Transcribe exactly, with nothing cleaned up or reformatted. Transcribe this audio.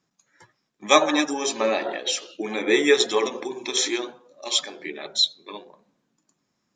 Va guanyar dues medalles, una d'elles d'or en puntuació, als Campionats del món.